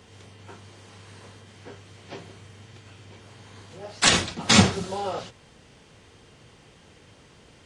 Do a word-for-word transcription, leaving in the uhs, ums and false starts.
Yes, one hundred miles.